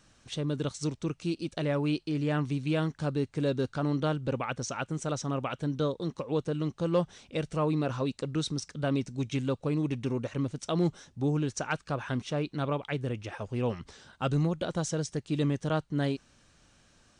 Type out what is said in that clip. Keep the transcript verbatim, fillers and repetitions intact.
شي مدرخ زور تركي إيطالياوي إليان فيفيان كاب كلب كانوندال بربعة ساعات ثلاثة أربعة دق انقعوة اللنكلو إرتراوي مرهوي قدوس مسك داميت جوجيلو كوينو ددرو دحر مفتامو بوهل ساعات كاب حمشاي نبرب عي درجة حقيروم أبي مودة ثلاثة كيلومترات ناي